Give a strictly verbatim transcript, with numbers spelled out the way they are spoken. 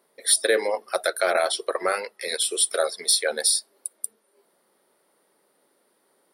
Extremo atacara a Superman en sus transmisiones.